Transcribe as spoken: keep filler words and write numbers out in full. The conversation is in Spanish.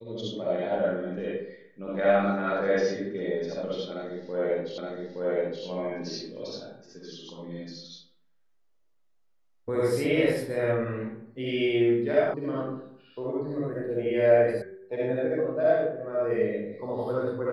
con su pareja, realmente no queda más nada que decir que esa persona que fue, persona que fue sumamente exitosa desde sus comienzos. Pues sí, este, mm, y ya última, por último te quería este, terminar de contar el tema de cómo fue después